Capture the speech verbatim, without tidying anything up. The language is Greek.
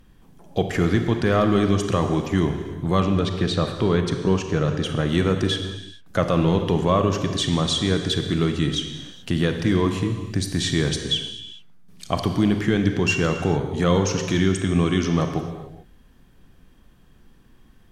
Οποιοδήποτε άλλο είδος τραγουδιού, βάζοντας και σε αυτό έτσι πρόσκαιρα τη σφραγίδα της, κατανοώ το βάρος και τη σημασία της επιλογής και γιατί όχι της θυσίας της. Αυτό που είναι πιο εντυπωσιακό για όσους κυρίως τη γνωρίζουμε από